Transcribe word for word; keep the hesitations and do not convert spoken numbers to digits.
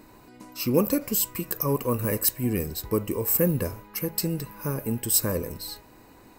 She wanted to speak out on her experience, but the offender threatened her into silence.